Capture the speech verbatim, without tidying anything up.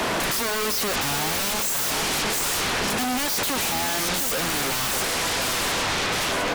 Close your eyes and rest your hands in your lap.